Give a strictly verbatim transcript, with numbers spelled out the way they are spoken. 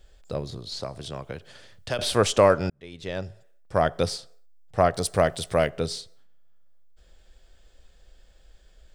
that was a savage knockout. Tips for starting DJing: practice, practice, practice, practice.